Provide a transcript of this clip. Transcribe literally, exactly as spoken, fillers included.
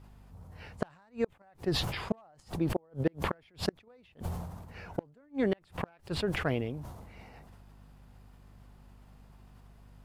So how do you practice trust before a big pressure situation? Well, during your next practice or training,